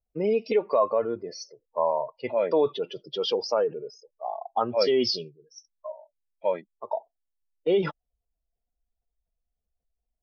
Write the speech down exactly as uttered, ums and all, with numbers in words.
免疫力上がるですとか、血糖値をちょっと上昇抑えるですとか、はい、アンチエイジングですとか、はい。なんか、栄養